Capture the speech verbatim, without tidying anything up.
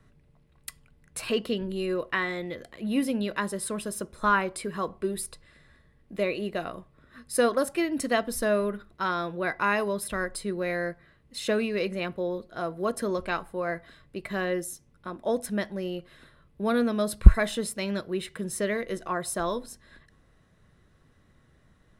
taking you and using you as a source of supply to help boost their ego. So let's get into the episode um, where I will start to where show you examples of what to look out for, because um, ultimately one of the most precious things that we should consider is ourselves.